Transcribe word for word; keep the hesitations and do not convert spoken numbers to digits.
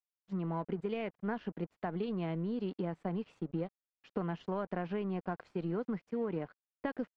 По-прежнему определяет наше представление о мире и о самих себе, что нашло отражение как в серьезных теориях, так и в